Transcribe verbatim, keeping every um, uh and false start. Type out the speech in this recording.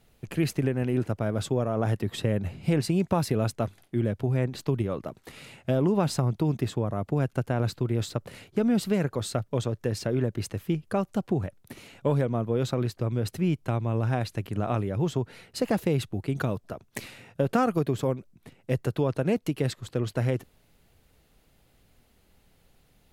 Kristillinen iltapäivä suoraan lähetykseen Helsingin Pasilasta Yle Puheen studiolta. Luvassa on tunti suoraa puhetta täällä studiossa ja myös verkossa osoitteessa yle piste fi kautta puhe. Ohjelmaan voi osallistua myös twiittaamalla hashtagilla Alia Husu sekä Facebookin kautta. Tarkoitus on, että tuota nettikeskustelusta heitä